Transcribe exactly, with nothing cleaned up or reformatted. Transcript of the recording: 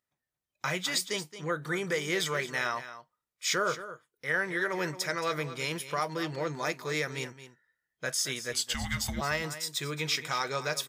I just, I just think, think where Green Bay is right, is right now, now, sure, sure. Aaron, you're going to win ten, eleven games, games, probably, more than likely. I mean, let's see, that's two against the Lions, two against Chicago. That's